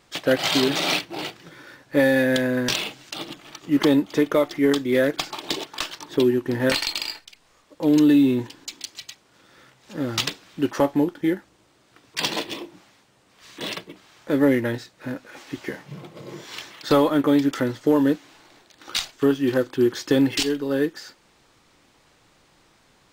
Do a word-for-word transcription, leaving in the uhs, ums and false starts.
stuck here. And you can take off here the X, so you can have only uh, the truck mode here. A very nice uh, feature. So I'm going to transform it. First you have to extend here the legs.